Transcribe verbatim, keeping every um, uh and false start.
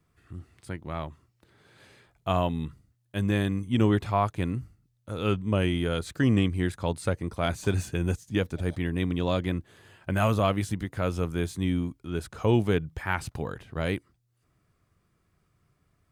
It's like, wow. Um, and then, you know, we were talking, uh, my uh, screen name here is called Second Class Citizen. That's, you have to type in your name when you log in. And that was obviously because of this new, this COVID passport, right?